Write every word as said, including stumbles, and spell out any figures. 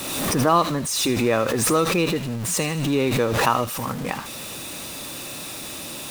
development studio is located in San Diego, California.